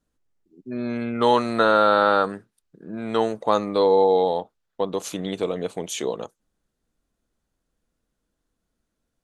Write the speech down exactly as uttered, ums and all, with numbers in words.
Mhmm, non ehm, non quando quando ho finito la mia funzione.